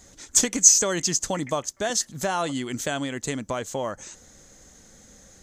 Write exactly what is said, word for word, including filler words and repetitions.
Tickets start at just twenty bucks. Best value in family entertainment by far.